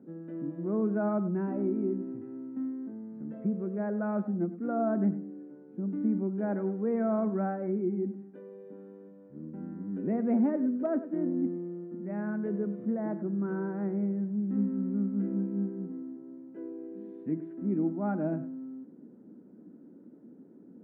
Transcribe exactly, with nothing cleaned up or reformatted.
rose all night. Some people got lost in the flood. Some people got away all right. Levee has busted down to the Plaquemines. Six feet of water